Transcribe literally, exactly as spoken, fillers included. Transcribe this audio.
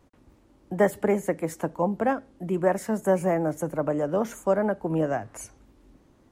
Després d'aquesta compra, diverses desenes de treballadors foren acomiadats.